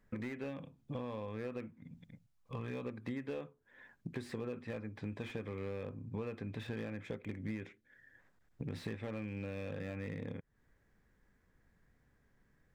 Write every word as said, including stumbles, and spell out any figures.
جديدة، اه رياضة رياضة جديدة لسه بدأت يعني تنتشر، بدأت تنتشر يعني بشكل كبير. بس هي فعلا آه، يعني